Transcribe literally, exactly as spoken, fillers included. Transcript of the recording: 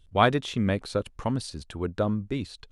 Why did she make such promises to a dumb beast?